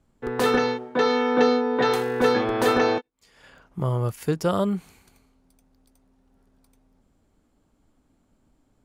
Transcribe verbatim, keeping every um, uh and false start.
Machen wir Filter an.